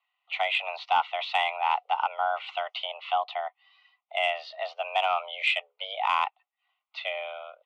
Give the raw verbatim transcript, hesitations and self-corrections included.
and stuff, they're saying that the M E R V thirteen filter is is the minimum you should be at to